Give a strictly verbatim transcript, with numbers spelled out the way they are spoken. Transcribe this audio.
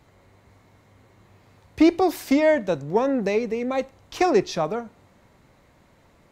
People feared that one day they might kill each other